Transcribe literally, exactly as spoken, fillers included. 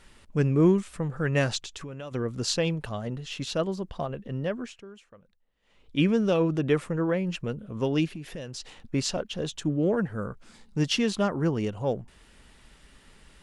When moved from her nest to another of the same kind, she settles upon it and never stirs from it, even though the different arrangement of the leafy fence be such as to warn her that she is not really at home.